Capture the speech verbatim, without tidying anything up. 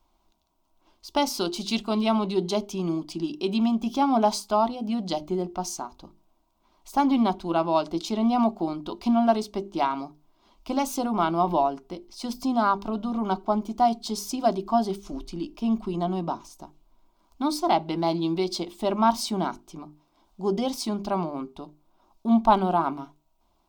Spesso ci circondiamo di oggetti inutili e dimentichiamo la storia di oggetti del passato. Stando in natura a volte ci rendiamo conto che non la rispettiamo, che l'essere umano a volte si ostina a produrre una quantità eccessiva di cose futili che inquinano e basta. Non sarebbe meglio invece fermarsi un attimo, godersi un tramonto, un panorama,